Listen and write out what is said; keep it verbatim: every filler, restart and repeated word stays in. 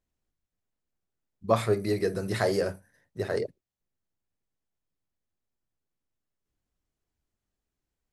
بحر كبير جدا، دي حقيقة. دي حقيقة.